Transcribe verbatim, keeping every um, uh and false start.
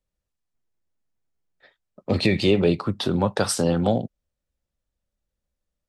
Ok, ok, bah écoute, moi personnellement,